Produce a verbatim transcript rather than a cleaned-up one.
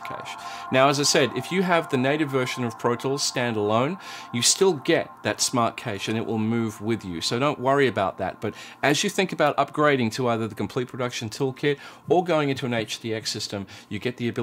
cache. Now, as I said, if you have the native version of Pro Tools standalone, you still get that smart cache and it will move with you. So don't worry about that. But as you think about upgrading to either the Complete Production Toolkit or going into an H D X system, you get the ability